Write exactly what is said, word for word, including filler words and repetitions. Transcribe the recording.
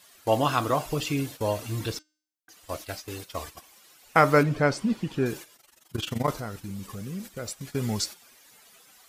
با ما همراه باشید با این قسمت پادکست چهارگاه. اولین تصنیفی که به شما تقدیم می‌کنیم تصنیف مست